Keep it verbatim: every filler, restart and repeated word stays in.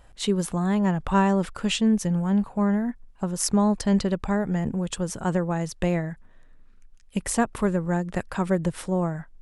She was lying on a pile of cushions in one corner of a small tented apartment which was otherwise bare, except for the rug that covered the floor.